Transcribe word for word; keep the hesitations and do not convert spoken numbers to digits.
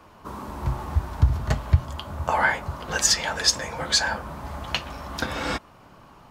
Alright, let's see how this thing works out.